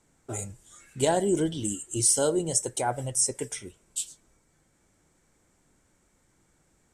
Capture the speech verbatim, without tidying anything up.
Gary Ridley is serving as the cabinet secretary.